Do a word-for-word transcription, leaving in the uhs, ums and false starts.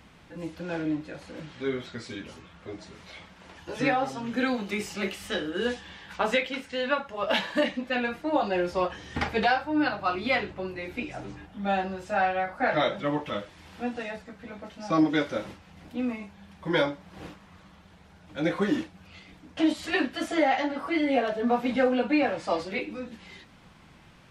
nittonde vill inte jag sy. Du ska sy den, punkt slut. Så jag har som grov dyslexi. Alltså jag kan ju skriva på telefoner och så. För där får man i alla fall hjälp om det är fel. Men så här själv. Här, dra bort det här. Vänta, jag ska pilla bort den här. Samarbete. Jimmy. Kom igen. Energi. Kan du sluta säga energi hela tiden bara för Joe Labero sa så det...